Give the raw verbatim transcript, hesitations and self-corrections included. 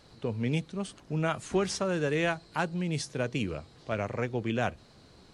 Dos ministros, una fuerza de tarea administrativa para recopilar